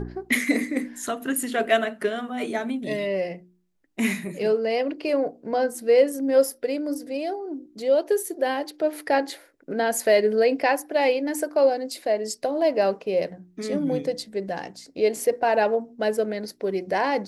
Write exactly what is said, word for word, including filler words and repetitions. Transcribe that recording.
Só para se jogar na cama e a mimir. É, eu lembro que um- umas vezes meus primos vinham de outra cidade para ficar de- nas férias lá em casa para ir nessa colônia de férias, de tão legal que era. Tinha muita Uhum. atividade. E eles separavam mais ou menos por idade.